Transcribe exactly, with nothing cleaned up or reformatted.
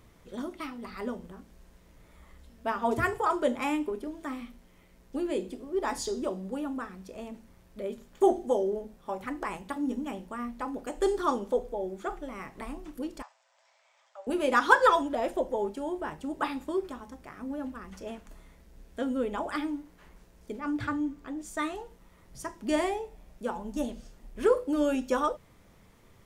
lớn lao lạ lùng đó. Và hội thánh phúc âm bình an của chúng ta, quý vị Chúa đã sử dụng quý ông bà anh chị em để phục vụ hội thánh bạn trong những ngày qua, trong một cái tinh thần phục vụ rất là đáng quý trọng. Quý vị đã hết lòng để phục vụ Chúa và Chúa ban phước cho tất cả quý ông bà anh chị em. Từ người nấu ăn, chỉnh âm thanh, ánh sáng, sắp ghế, dọn dẹp, rước người chở